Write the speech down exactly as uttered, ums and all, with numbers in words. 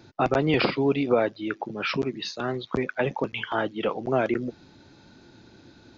abanyeshuri bagiye ku mashuri bisanzwe ariko ntihagira umwarimu